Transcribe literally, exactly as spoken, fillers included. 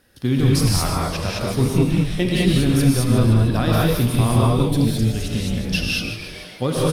Bildungstage stattgefunden. Endlich sind wir live in Farbe und mit den richtigen Menschen. Wolf